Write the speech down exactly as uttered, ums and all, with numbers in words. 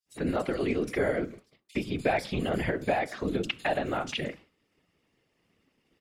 Another little girl, piggybacking on her back, looked at an object.